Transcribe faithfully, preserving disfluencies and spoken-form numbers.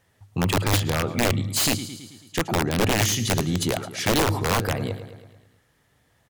我们就开始聊乐理器。这古人对世界的理解啊，是六合的概念。